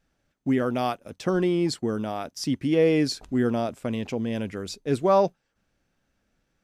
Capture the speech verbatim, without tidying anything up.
We are not attorneys. We're not C P As. We are not financial managers as well.